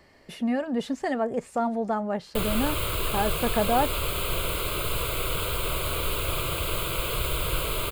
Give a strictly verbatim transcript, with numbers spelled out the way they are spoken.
Düşünüyorum. Düşünsene bak İstanbul'dan başladığını Kars'a kadar.